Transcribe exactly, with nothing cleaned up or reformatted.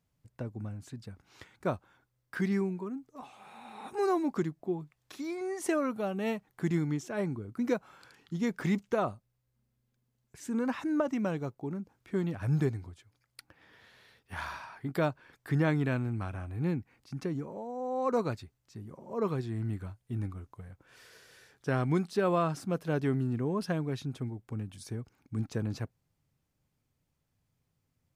있다고만 쓰자. 그러니까 그리운 거는 너무너무 그립고 긴 세월간의 그리움이 쌓인 거예요. 그러니까 이게 그립다 쓰는 한마디 말 갖고는 표현이 안 되는 거죠. 야, 그러니까 그냥이라는 말 안에는 진짜 여러 가지, 진짜 여러 가지 의미가 있는 걸 거예요. 자, 문자와 스마트 라디오 미니로 사용과 신청곡 보내주세요. 문자는 샵